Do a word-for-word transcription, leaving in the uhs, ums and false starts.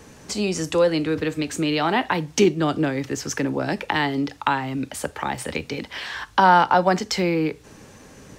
to use as doily and do a bit of mixed media on it. I did not know if this was going to work, and I'm surprised that it did. Uh, I wanted to